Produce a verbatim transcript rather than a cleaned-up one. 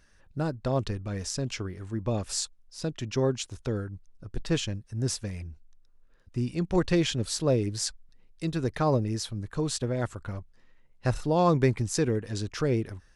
not daunted by a century of rebuffs, sent to George the Third a petition in this vein. The importation of slaves into the colonies from the coast of Africa hath long been considered as a trade of